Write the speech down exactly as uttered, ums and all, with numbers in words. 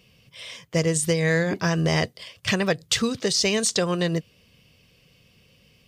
that is there on that kind of a tooth of sandstone, and it